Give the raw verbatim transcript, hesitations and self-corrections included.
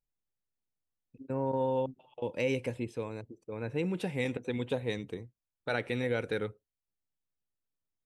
No, ey, es que así son, así son. Así hay mucha gente, así hay mucha gente. ¿Para qué negártelo?